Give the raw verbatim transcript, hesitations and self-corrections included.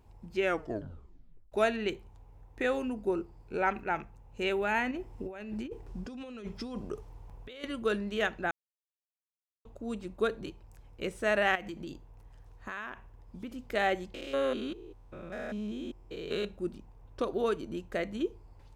jeegom golle pewnugol lamɗam heewani wandi dumuno juɗɗo ɓeydugol ndiyam ɗam nokkuji goɗɗi e saraji ɗi ha bitikaji kewi e gudi toɓoji ɗi kadi